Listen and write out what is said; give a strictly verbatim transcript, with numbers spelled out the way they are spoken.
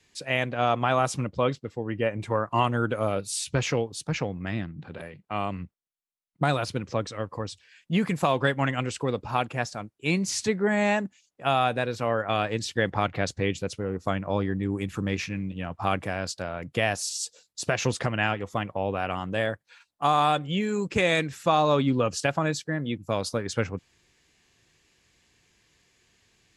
And uh, my last minute plugs before we get into our honored uh, special special man today. Um, my last minute plugs are, of course, you can follow Great Morning underscore the podcast on Instagram. Uh, that is our uh, Instagram podcast page. That's where you'll find all your new information, you know, podcast, uh, guests, specials coming out. You'll find all that on there. Um, you can follow You Love Steph on Instagram. You can follow Slightly Special